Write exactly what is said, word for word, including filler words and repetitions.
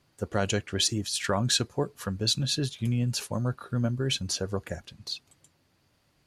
The project received strong support from businesses, unions, former crew members, and several captains.